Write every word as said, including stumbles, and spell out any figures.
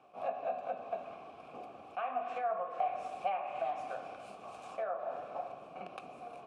I'm a terrible tax, tax master. Terrible.